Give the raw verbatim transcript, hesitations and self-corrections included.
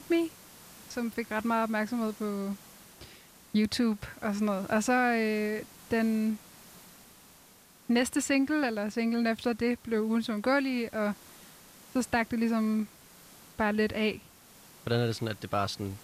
Me, som fik ret meget opmærksomhed på YouTube og sådan noget. Og så øh, den næste single, eller singlen efter det, blev Ugens Uundgåelige, og så stak det ligesom bare lidt af. Hvordan er det sådan, at det bare sådan